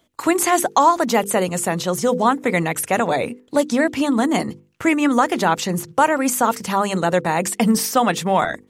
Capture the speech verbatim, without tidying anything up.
Quince has all the jet-setting essentials you'll want for your next getaway, like European linen, premium luggage options, buttery soft Italian leather bags, and so much more.